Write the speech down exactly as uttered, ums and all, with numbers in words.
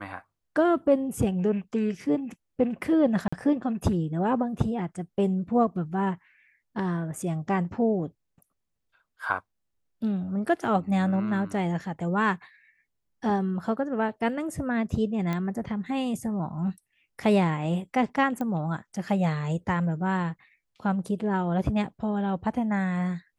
ไหมฮะก็เป็นเสียงดนตรีขึ้นเป็นคลื่นนะคะคลื่นความถี่แต่ว่าบางทีอาจจะเป็นพวกแบบว่าอ่าเสียงการพูดครับอืมมันก็จะอออืกแนวโน้มน้าวใจแหละมค่ะแต่ว่าเอ่มเขาก็จะบอกว่าการนั่งสมาธิเนี่ยนะมันจะทำให้สมองขยายก้านก้านสมองอ่ะจะขยายตามแบบว่าความคิดเราแล้วทีเนี้ยพอเราพัฒนา